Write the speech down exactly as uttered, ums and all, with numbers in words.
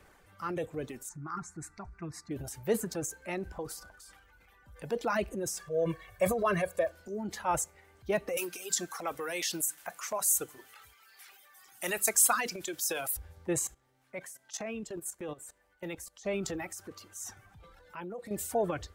Undergraduates, masters, doctoral students, visitors and postdocs. A bit like in a swarm, everyone have their own task, yet they engage in collaborations across the group. And it's exciting to observe this exchange in skills and exchange in expertise. I'm looking forward